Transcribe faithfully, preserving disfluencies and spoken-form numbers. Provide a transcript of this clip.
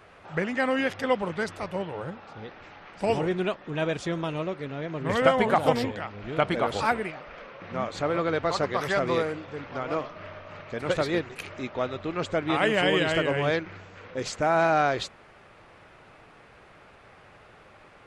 Bellingham hoy es que lo protesta todo, ¿eh? Sí. Todo. Estamos viendo una, una versión, Manolo, que no habíamos visto. No está picajoso nunca. Está picajoso. Agria. No, ¿sabe lo que le pasa? Que no está bien. Del, del no, no, que no está bien. Y cuando tú no estás bien, ay, un ay, futbolista ay, como ay. él, está...